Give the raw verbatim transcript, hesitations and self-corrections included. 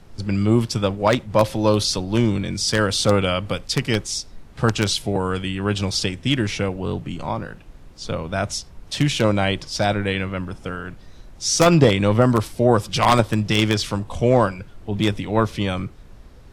has been moved to the White Buffalo Saloon in Sarasota, but tickets purchased for the original State Theater show will be honored. So that's two-show night, Saturday, November third. Sunday, November fourth, Jonathan Davis from Korn will be at the Orpheum.